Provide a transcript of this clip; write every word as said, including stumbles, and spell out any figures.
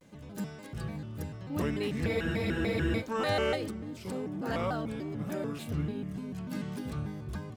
When the air rains so loud in her sleep.